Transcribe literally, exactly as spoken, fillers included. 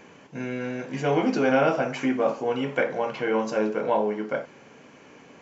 um if you're moving to another country but could only pack one carry on size bag what would you pack